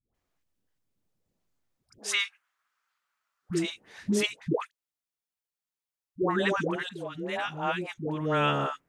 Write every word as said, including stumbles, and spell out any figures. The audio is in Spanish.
Sí, sí, sí. Problema ponerle su bandera a alguien por una